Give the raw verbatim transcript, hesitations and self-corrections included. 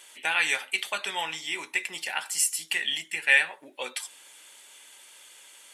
Il est par ailleurs étroitement lié aux techniques artistiques, littéraires ou autres.